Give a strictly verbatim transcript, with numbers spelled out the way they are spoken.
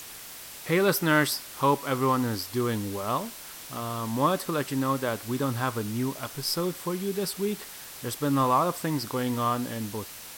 Hey listeners, hope everyone is doing well. Um, wanted to let you know that we don't have a new episode for you this week. There's been a lot of things going on in both